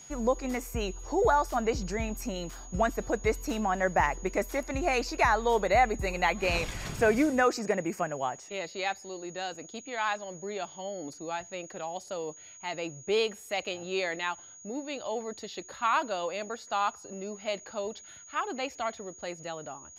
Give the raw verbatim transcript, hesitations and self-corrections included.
looking to see who else on this dream team wants to put this team on their back, because Tiffany Hayes, she got a little bit of everything in that game, so you know she's going to be fun to watch. Yeah, she absolutely does. And keep your eyes on Bria Holmes, who I think could also have a big second year. Now, moving over to Chicago, Amber Stock's new head coach, how did they start to replace Delle Donne?